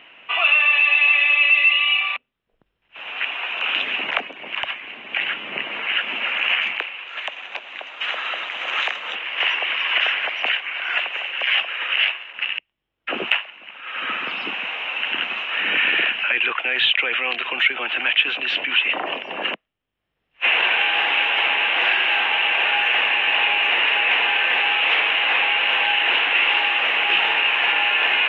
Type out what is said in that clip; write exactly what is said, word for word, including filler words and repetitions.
I'd look nice, drive around the country going to matches in this beauty.